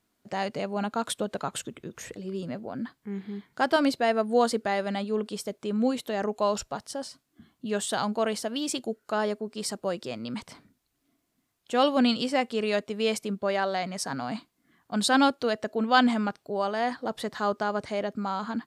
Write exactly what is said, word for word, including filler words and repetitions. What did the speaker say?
täyteen vuonna kaksituhattakaksikymmentäyksi, eli viime vuonna. Mm-hmm. Katoamispäivän vuosipäivänä julkistettiin muisto- ja rukouspatsas, jossa on korissa viisi kukkaa ja kukissa poikien nimet. Jolvonin isä kirjoitti viestin pojalleen ja sanoi, on sanottu, että kun vanhemmat kuolee, lapset hautaavat heidät maahan.